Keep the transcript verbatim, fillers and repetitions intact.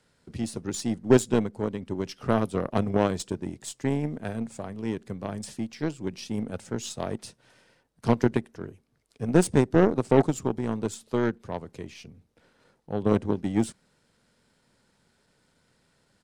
a piece of received wisdom according to which crowds are unwise to the extreme, and finally it combines features which seem at first sight contradictory. In this paper, the focus will be on this third provocation, although it will be useful